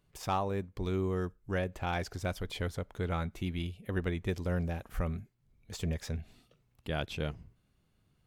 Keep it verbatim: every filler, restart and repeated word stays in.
solid blue or red ties because that's what shows up good on T V. Everybody did learn that from Mister Nixon. Gotcha.